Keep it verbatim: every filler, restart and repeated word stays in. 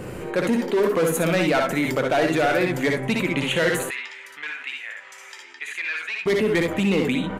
कथित तौर पर समय यात्री बताए जा रहे व्यक्ति की टी शर्ट से मिलती है। इसके नजदीक बैठे व्यक्ति ने भी